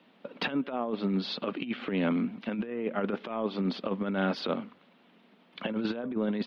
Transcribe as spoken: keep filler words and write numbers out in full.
ten thousands of Ephraim, and they are the thousands of Manasseh. And of Zebulun he